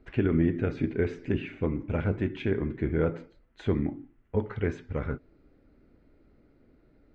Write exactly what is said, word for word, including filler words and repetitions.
Kilometer südöstlich von Prachatice und gehört zum Okres Prachatice.